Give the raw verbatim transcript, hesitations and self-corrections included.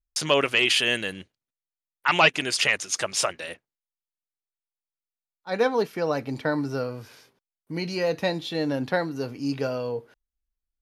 some motivation, and I'm liking his chances come Sunday. I definitely feel like in terms of media attention, in terms of ego,